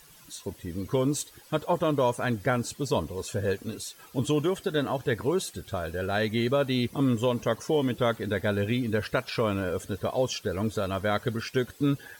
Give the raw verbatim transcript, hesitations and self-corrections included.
disruptiven Kunst hat Otterndorf ein ganz besonderes Verhältnis. Und so dürfte denn auch der größte Teil der Leihgeber die am Sonntagvormittag in der Galerie in der Stadtscheune eröffnete Ausstellung seiner Werke bestückten,